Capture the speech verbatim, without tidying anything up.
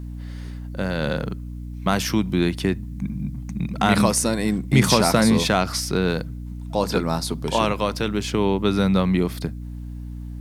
مشهود بوده که میخواستن این میخواستن این شخص قاتل محسوب بشه. آره قاتل بشه و به زندان بیفته.